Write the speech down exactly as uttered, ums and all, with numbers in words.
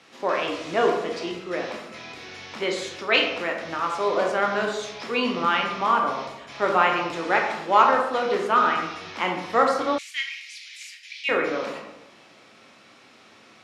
for a no-fatigue grip. This straight grip nozzle is our most streamlined model, providing direct water flow design and versatile settings with superior